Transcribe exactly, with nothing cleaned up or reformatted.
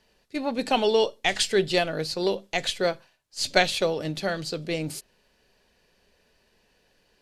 people become a little extra generous, a little extra special in terms of being